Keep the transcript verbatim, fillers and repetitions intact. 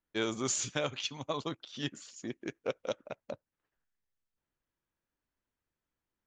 Deus do céu, que maluquice.